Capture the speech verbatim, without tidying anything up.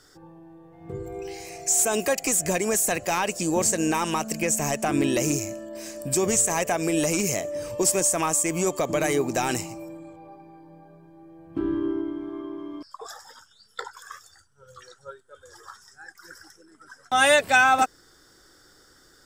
संकट की इस घड़ी में सरकार की ओर से नाम मात्र की सहायता मिल रही है। जो भी सहायता मिल रही है उसमें समाज सेवियों का बड़ा योगदान है।